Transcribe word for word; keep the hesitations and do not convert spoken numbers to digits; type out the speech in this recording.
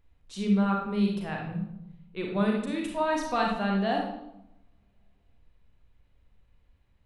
Do you mark me, Captain? It won't do twice, by thunder.